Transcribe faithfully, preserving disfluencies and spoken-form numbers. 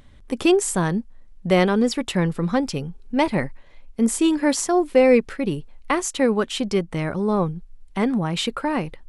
The king's son, then on his return from hunting, met her, and seeing her so very pretty, asked her what she did there alone, and why she cried.